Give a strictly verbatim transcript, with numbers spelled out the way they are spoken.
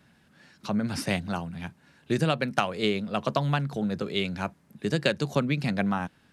เขาไม่มาแซงเรานะครับหรือถ้าเราเป็นเต่าเองเราก็ต้องมั่นคงในตัวเองครับหรือถ้าเกิดทุกคนวิ่งแข่งกันมา